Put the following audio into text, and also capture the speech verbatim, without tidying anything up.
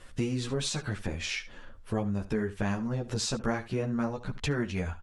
These were suckerfish from the third family of the Sabrachian Malacopterygii,